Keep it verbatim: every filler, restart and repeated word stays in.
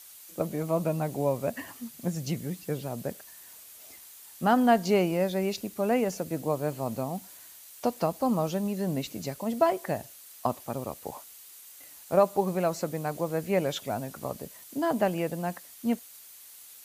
sobie wodę na głowę, zdziwił się Żabek. Mam nadzieję, że jeśli poleję sobie głowę wodą, to to pomoże mi wymyślić jakąś bajkę, odparł Ropuch. Ropuch wylał sobie na głowę wiele szklanek wody. Nadal jednak nie